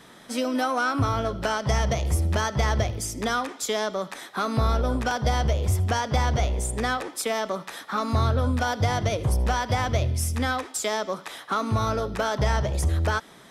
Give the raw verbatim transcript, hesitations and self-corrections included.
You know I'm all about that bass, about that bass, no trouble. I'm all about that bass, about that bass, no trouble. I'm all about that bass, about that bass, no trouble. I'm all about that bass, about